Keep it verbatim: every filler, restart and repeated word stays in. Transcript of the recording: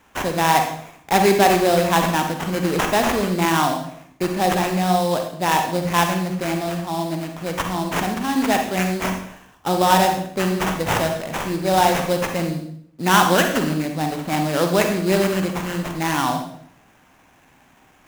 so that everybody really has an opportunity, especially now, because I know that with having the family home and the kids home, sometimes that brings a lot of things to the surface. You realize what's been not working in your blended family or what you really need to change now.